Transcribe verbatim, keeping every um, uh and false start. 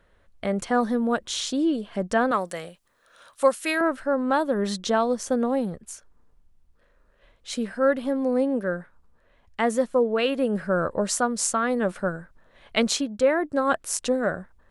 and tell him what she had done all day, for fear of her mother's jealous annoyance. She heard him linger, as if awaiting her or some sign of her, and she dared not stir,